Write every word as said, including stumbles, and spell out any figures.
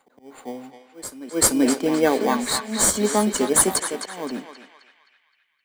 陀佛为什么为什么一定要往西方解这些道理？